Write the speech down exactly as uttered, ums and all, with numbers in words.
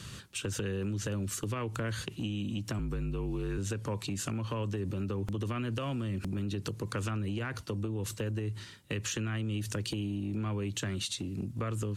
przez muzeum w Suwałkach i, i tam będą z epoki samochody, będą budowane domy, będzie to pokazane, jak to było wtedy, przynajmniej w takiej małej części. Bardzo